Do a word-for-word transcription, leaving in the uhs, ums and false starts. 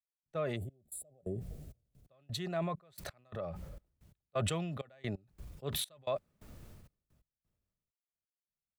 ତ ଏହି ଉତ୍ସବରେ ତଞ୍ଜି ନାମକ ସ୍ଥାନର ତଜୋଙ୍ଗ ଗଡାଇନ ଉତ୍ସବ